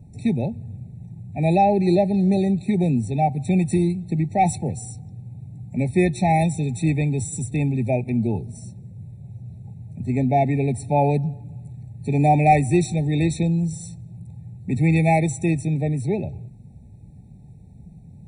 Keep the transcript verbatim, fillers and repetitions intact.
Cuba, and allowed eleven million Cubans an opportunity to be prosperous and a fair chance at achieving the Sustainable Development Goals. Antigua and Barbuda looks forward to the normalization of relations between the United States and Venezuela.